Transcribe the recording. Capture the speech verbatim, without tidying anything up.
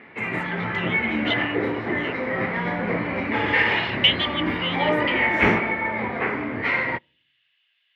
And then what follows is